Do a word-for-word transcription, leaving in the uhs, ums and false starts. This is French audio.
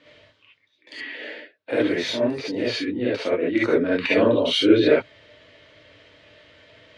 Adolescente, Nia se mit à travailler comme mannequin, danseuse et